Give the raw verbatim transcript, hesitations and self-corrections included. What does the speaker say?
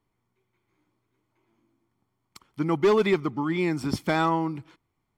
The nobility of the Bereans is found